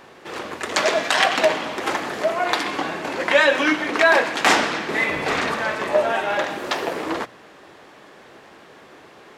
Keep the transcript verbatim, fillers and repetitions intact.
Again, loop again.